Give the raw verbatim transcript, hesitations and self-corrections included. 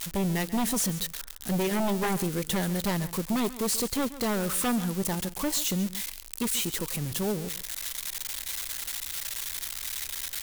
been magnificent, and the only worthy return that Anna could make was to take Darrow from her without a question, if she took him at all.